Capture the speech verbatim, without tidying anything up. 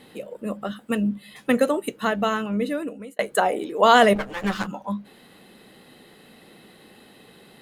เดี๋ยว นึกออกเปล่าคะ มัน มันก็ต้องผิดพลาดบ้าง มันไม่ใช่ว่าหนูไม่ใส่ใจ หรือว่าอะไรแบบนั้นน่ะค่ะหมอ